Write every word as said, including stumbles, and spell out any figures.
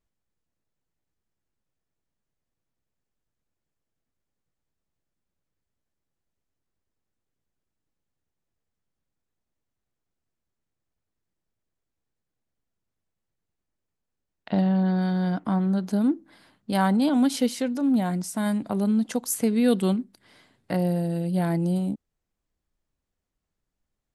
Ee, Anladım. Yani ama şaşırdım yani sen alanını çok seviyordun. Ee, yani